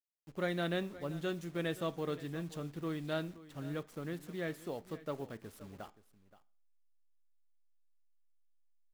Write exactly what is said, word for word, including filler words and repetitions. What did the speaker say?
우크라이나는 원전 주변에서 벌어지는 전투로 인한 전력선을 수리할 수 없었다고 밝혔습니다.